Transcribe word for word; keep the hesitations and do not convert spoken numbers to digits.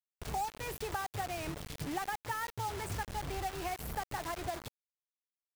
कांग्रेस की बात करें, लगातार कांग्रेस टक्कर दे रही है सत्ताधारी दल